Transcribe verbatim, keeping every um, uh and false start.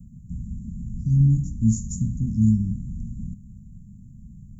How much is two two a m?